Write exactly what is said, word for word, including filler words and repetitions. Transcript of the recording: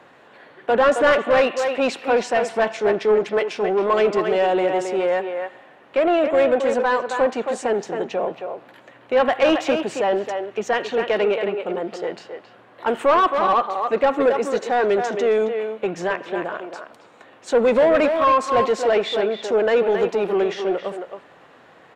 But as that great peace process veteran George Mitchell reminded me earlier this year, getting agreement is about twenty percent of the job. The other eighty percent is actually getting it implemented. And for our part, the government is determined to do exactly that. So we've already passed legislation to enable the devolution of